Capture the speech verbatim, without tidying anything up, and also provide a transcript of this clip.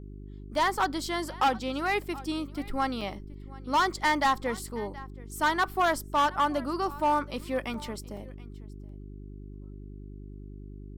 Dance auditions are January fifteenth to twentieth. Lunch and after school. Sign up for a spot on the Google form if you're interested.